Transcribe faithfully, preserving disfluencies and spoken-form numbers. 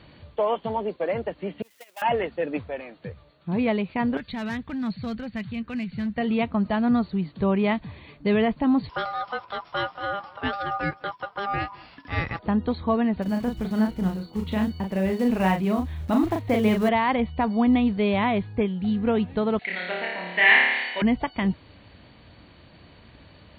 todos somos diferentes, sí, sí se vale ser diferente. Ay, Alejandro Chaván con nosotros aquí en Conexión Thalía contándonos su historia. De verdad estamos tantos jóvenes, tantas personas que nos escuchan a través del radio. Vamos a celebrar esta buena idea, este libro y todo lo que nos vas a contar con esta canción.